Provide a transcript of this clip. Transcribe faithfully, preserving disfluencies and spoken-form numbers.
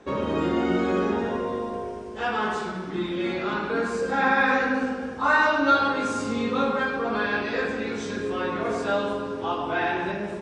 Am I to really understand? I'll not receive a reprimand if you should find yourself abandoned.